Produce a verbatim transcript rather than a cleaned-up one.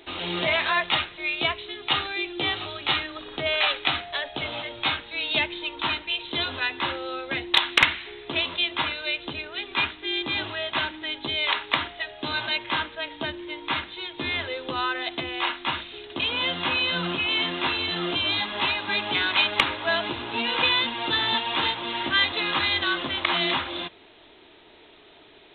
There are six reactions. For example, you will say a synthesis reaction can be shown by chorus. Take in two H two and mix it in with oxygen to form a complex substance, which is really water. And if you, if you, if you break down H two O, you get left with hydrogen oxygen.